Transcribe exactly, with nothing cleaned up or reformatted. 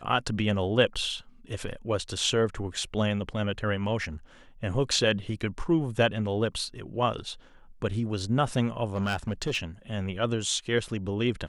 ought to be an ellipse if it was to serve to explain the planetary motion. And Hooke said he could prove that an ellipse it was, but he was nothing of a mathematician, and the others scarcely believed him.